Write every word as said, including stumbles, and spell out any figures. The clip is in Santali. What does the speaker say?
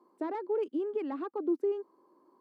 ᱥᱟᱨᱟ ᱜᱷᱩᱲᱤ ᱤᱧ ᱜᱮ ᱞᱟᱦᱟ ᱠᱚ ᱫᱩᱥᱤᱭᱤᱧ᱾